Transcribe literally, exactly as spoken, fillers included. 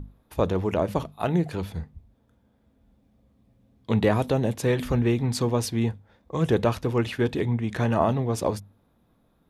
Der wurde einfach angegriffen. Und der hat dann erzählt von wegen sowas wie, oh, der dachte wohl, ich würde irgendwie, keine Ahnung, was aus